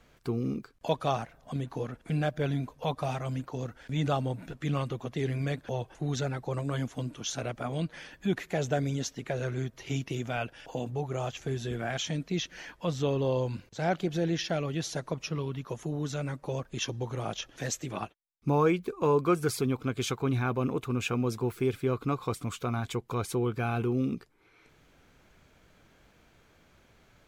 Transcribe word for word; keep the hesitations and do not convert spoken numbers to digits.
Akár amikor ünnepelünk, akár amikor vidámabb pillanatokat élünk meg, a fúzenekarnak nagyon fontos szerepe van. Ők kezdeményezték ezelőtt hét évvel a bogrács főző versenyt is, azzal az elképzeléssel, hogy összekapcsolódik a fúzenekar és a bogrács fesztivál. Majd a gazdasszonyoknak és a konyhában otthonosan mozgó férfiaknak hasznos tanácsokkal szolgálunk.